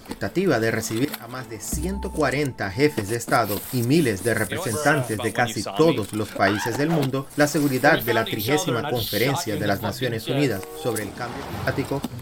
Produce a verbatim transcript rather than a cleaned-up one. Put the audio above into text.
expectativa de recibir a más de ciento cuarenta jefes de Estado y miles de representantes de casi todos los países del mundo, la seguridad de la trigésima Conferencia de las Naciones Unidas sobre el Cambio Climático